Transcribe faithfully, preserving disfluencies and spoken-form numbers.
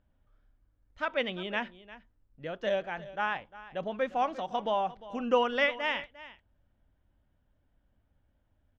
ถ้าเป็นอย่างนี้นะเดี๋ยวเจอกันได้เดี๋ยวผมไปฟ้องสคบคุณโดนเละแน่